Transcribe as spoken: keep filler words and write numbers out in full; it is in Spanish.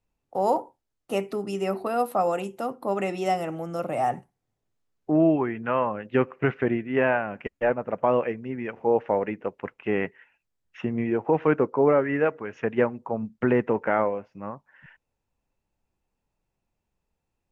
o que tu videojuego favorito cobre vida en el mundo real. Uy, no, yo preferiría quedarme atrapado en mi videojuego favorito, porque si mi videojuego favorito cobra vida, pues sería un completo caos, ¿no?